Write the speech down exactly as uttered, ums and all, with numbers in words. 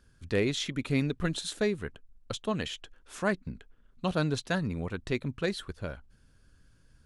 For days she became the prince's favourite, astonished, frightened, not understanding what had taken place with her.